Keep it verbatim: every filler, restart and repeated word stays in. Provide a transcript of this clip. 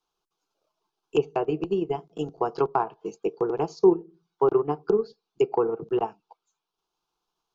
Está dividida en cuatro partes de color azul por una cruz de color blanco.